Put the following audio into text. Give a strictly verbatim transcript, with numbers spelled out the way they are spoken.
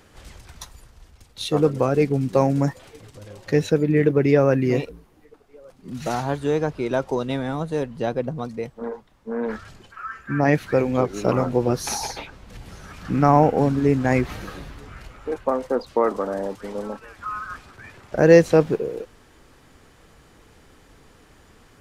चलो बाहर ही घूमता हूँ मैं। कैसा भी लीड बढ़िया वाली है। बाहर जो है अकेला कोने में हो, उसे जाकर धमक दे। नाइफ करूंगा आप सालों को बस। Now only knife. ये कौन सा स्पॉट बनाया है तुमने? अरे सब